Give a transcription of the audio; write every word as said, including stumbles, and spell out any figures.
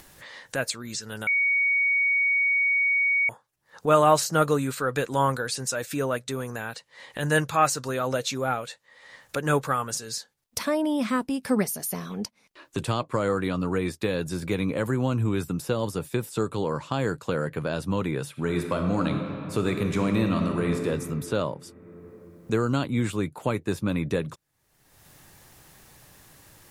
That's reason enough. Well, I'll snuggle you for a bit longer since I feel like doing that, and then possibly I'll let you out. But no promises. Tiny, happy Carissa sound. The top priority on the Raised Deads is getting everyone who is themselves a fifth circle or higher cleric of Asmodeus raised by morning, so they can join in on the Raised Deads themselves. There are not usually quite this many dead